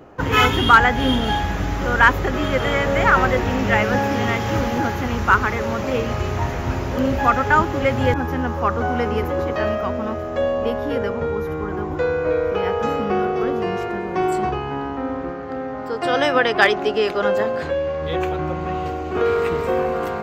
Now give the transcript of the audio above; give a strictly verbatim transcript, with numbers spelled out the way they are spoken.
হচ্ছে বালাজি মুখ। তো রাস্তা দিয়ে যেতে যেতে আমাদের যিনি ড্রাইভার ছিলেন আর কি, উনি হচ্ছেন এই পাহাড়ের মধ্যে এই উনি ফটোটাও তুলে দিয়ে হচ্ছেন ফটো তুলে দিয়েছেন, সেটা আমি কখনো দেখিয়ে দেবো, পোস্ট করে দেবো। এত সুন্দর করে জিনিসটা রয়েছে। তো চলো এবারে গাড়ির দিকে এগোনো যাক।